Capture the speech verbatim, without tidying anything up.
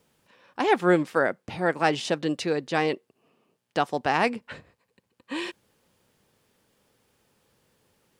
I have room for a paraglide shoved into a giant duffel bag.